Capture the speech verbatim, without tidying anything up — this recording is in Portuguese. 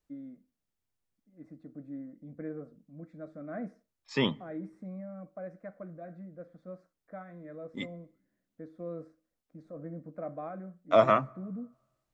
e esse tipo de empresas multinacionais, sim. aí sim parece que a qualidade das pessoas cai. Elas e... são pessoas que só vivem para o trabalho e uh-huh. tudo,